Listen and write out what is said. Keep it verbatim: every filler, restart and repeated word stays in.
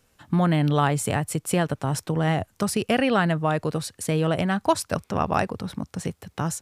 monenlaisia. Että sitten sieltä taas tulee tosi erilainen vaikutus. Se ei ole enää kosteuttava vaikutus, mutta sitten taas